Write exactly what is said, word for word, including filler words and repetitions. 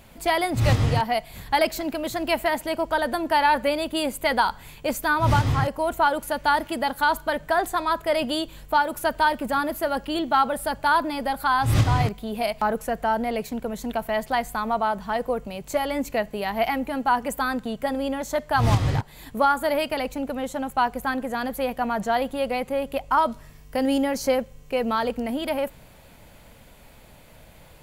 Challenge कर दिया है। इलेक्शन कमीशन के फैसले को कलअदम करार देने की इस्तेदा। इस्लामाबाद हाईकोर्ट फारूक सत्तार की दरखास्त पर कल समाअत करेगी। फारूक सत्तार की जानिब से वकील बाबर सत्तार ने दरखास्त दायर की है। फारूक सत्तार ने इलेक्शन कमीशन का फैसला इस्लामाबाद हाईकोर्ट में चैलेंज कर दिया है। एम क्यू एम पाकिस्तान की कन्वीनरशिप का मामला। वाज़ेह रहे कि इलेक्शन कमीशन ऑफ पाकिस्तान की जानिब से यह अहकाम जारी किए गए थे कि अब कन्वीनरशिप के मालिक नहीं रहे।